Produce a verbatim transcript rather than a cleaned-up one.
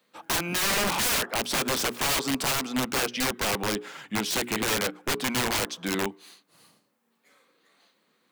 A new heart. I've said this a thousand times in the past year probably. You're sick of hearing it. What do new hearts do?